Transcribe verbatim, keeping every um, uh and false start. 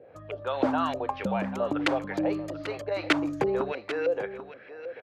What's going on with your white motherfuckers? Hate to see they doing good or